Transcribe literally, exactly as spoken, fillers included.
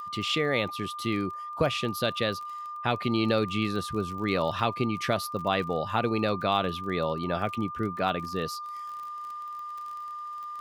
to share answers to questions such as, how can you know Jesus was real? How can you trust the Bible? How do we know God is real? You know, how can you prove God exists?